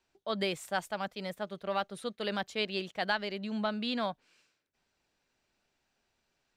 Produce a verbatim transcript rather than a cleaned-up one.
Odessa, stamattina è stato trovato sotto le macerie il cadavere di un bambino